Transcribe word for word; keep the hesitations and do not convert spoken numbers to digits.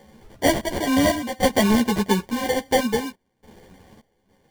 Esta é a primeira departamento de cultura também.